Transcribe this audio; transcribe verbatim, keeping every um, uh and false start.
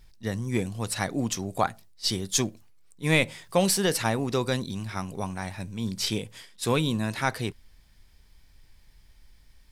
人员或财务主管协助。因为公司的财务都跟银行往来很密切，所以呢，他可以